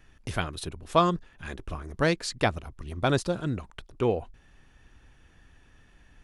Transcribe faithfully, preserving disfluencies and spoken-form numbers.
He found a suitable farm, and applying the brakes, gathered up William Bannister and knocked at the door.